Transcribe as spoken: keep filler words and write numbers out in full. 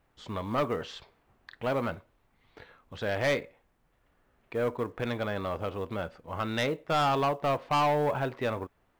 svona muggers, glæpamenn og segja hei, geð okkur pinningana inn á það svo út með og hann neita að láta fá held ég hann okkur